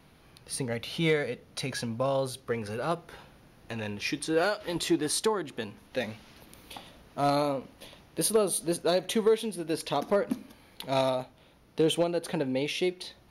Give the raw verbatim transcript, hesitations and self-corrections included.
This thing right here, it takes some balls, brings it up, and then shoots it out into this storage bin thing. Uh, this allows this. I have two versions of this top part. Uh, there's one that's kind of maze shaped,